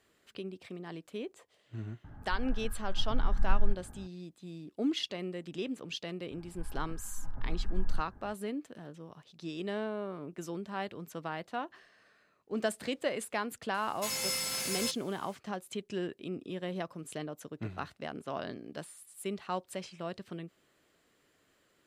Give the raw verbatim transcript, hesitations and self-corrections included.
gegen die Kriminalität. Mhm. Dann geht es halt schon auch darum, dass die, die Umstände, die Lebensumstände in diesen Slums eigentlich untragbar sind, also Hygiene, Gesundheit und so weiter. Und das Dritte ist ganz klar auch, dass Menschen ohne Aufenthaltstitel in ihre Herkunftsländer zurückgebracht mhm. werden sollen. Das sind hauptsächlich Leute von den